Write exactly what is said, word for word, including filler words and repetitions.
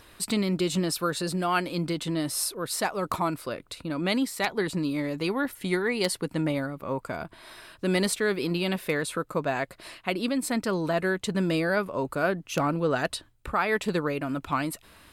Just an Indigenous versus non-Indigenous or settler conflict. You know, many settlers in the area, they were furious with the mayor of Oka. The Minister of Indian Affairs for Quebec had even sent a letter to the mayor of Oka, John Ouellette, prior to the raid on the Pines,